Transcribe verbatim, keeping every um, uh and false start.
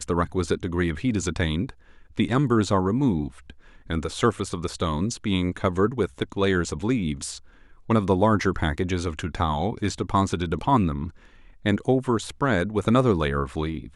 the requisite degree of heat is attained, the embers are removed, and the surface of the stones being covered with thick layers of leaves, one of the larger packages of tutao is deposited upon them and overspread with another layer of leaves.